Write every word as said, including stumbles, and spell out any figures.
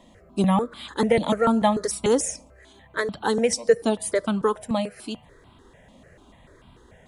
you know, and then I ran down the stairs and I missed the third step and broke my feet.